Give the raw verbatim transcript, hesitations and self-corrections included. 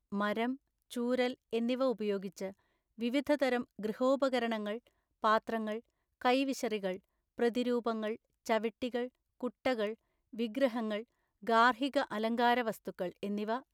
മരം, ചൂരൽ എന്നിവ ഉപയോഗിച്ച് വിവിധതരം ഗൃഹോപകരണങ്ങൾ, പാത്രങ്ങൾ, കൈവിശറികൾ, പ്രതിരൂപങ്ങൾ, ചവിട്ടികൾ, കുട്ടകൾ, വിഗ്രഹങ്ങൾ, ഗാർഹിക അലങ്കാരവസ്തുക്കൾ എന്നിവ